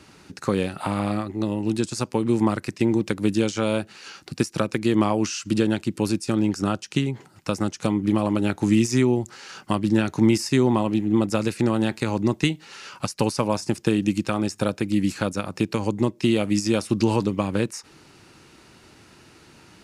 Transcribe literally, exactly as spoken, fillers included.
je. A no, ľudia, čo sa pohybujú v marketingu, tak vedia, že do tej stratégie má už byť aj nejaký pozicioning značky. Tá značka by mala mať nejakú víziu, mala byť nejakú misiu, mala by mať zadefinované nejaké hodnoty a z toho sa vlastne v tej digitálnej stratégii vychádza. A tieto hodnoty a vízia sú dlhodobá vec.